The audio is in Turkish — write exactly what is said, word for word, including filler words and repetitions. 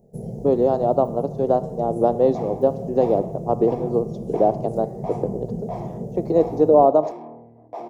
Böyle yani adamlara söylersin yani ben mezun olacağım size geldim haberiniz olsun böyle erkenden kapatabilirsin. Çünkü neticede o adam